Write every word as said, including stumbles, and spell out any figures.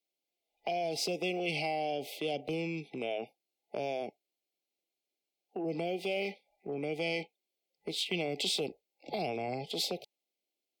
Uh, so then we have, yeah, Boom, no. Uh, Renove, Renove. It's, you know, just a, I don't know, just like